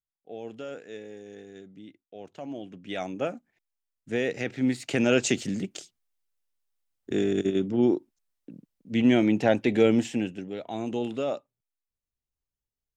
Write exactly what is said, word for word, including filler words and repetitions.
Orada eee, bir ortam oldu bir anda ve hepimiz kenara çekildik. Eee, bu bilmiyorum internette görmüşsünüzdür böyle Anadolu'da